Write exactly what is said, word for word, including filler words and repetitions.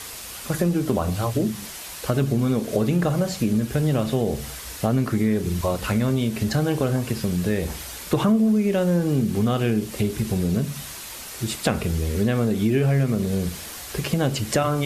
학생들도 많이 하고 다들 보면은 어딘가 하나씩 있는 편이라서 나는 그게 뭔가 당연히 괜찮을 거라 생각했었는데 또 한국이라는 문화를 대입해 보면은 쉽지 않겠네. 왜냐면은 일을 하려면은 특히나 직장이